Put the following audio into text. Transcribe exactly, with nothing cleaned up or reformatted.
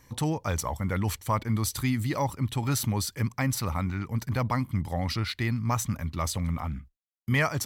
als auch in der Luftfahrtindustrie wie auch im Tourismus, im Einzelhandel und in der Bankenbranche stehen Massenentlassungen an. Mehr als